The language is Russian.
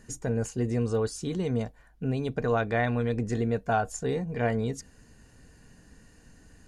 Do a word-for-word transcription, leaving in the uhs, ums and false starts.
Пристально следим за усилиями, ныне прилагаемыми к делимитации границ